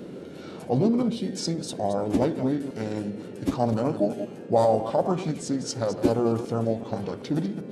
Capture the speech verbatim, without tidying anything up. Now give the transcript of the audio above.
Aluminum heat sinks are lightweight and economical, while copper heat sinks have better thermal conductivity.